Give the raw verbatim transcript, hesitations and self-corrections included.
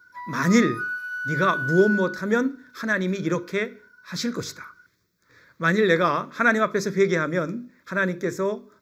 만일 네가 무엇 못하면 하나님이 이렇게 하실 것이다. 만일 내가 하나님 앞에서 회개하면 하나님께서